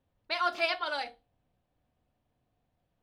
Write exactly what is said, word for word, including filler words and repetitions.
ไปเอาเทปมาเลย